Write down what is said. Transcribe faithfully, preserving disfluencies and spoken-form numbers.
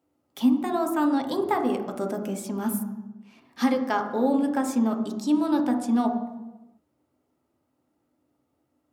健太郎さんのインタビューをお届けします。はるか大昔の生き物たちの